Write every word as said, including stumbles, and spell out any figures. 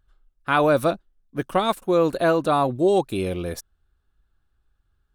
However, the Craftworld Eldar War Gear list